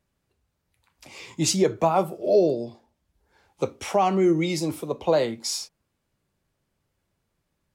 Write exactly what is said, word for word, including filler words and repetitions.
You see, above all, the primary reason for the plagues